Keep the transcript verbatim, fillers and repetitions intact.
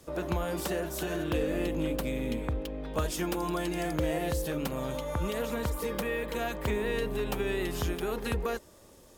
Топит в моем сердце ледники. Почему мы не вместе вновь? Нежность к тебе, как Эдельвейс, живет и по...